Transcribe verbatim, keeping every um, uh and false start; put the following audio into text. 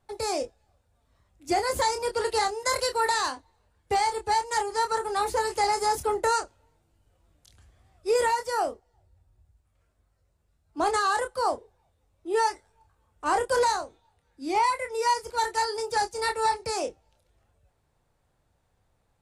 అంటే జన సైనికులకి అందరికీ కూడా పేరు పేరున హృదయపూర్వక నమస్కారాలు తెలియజేసుకుంటూ ఈరోజు మన అరకు అరకులో ఏడు నియోజకవర్గాల నుంచి వచ్చినటువంటి